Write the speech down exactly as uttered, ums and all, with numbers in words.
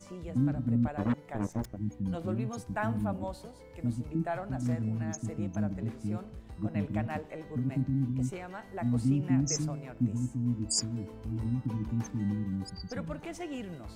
sillas para preparar en casa. Nos volvimos tan famosos que nos invitaron a hacer una serie para televisión con el canal El Gourmet, que se llama La Cocina de Sonia Ortiz. ¿Pero por qué seguirnos?